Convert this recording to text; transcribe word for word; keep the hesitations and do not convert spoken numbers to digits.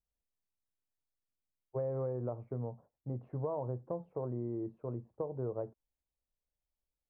Ouais, ouais, largement. Mais tu vois, en restant sur les, sur les sports de raquette,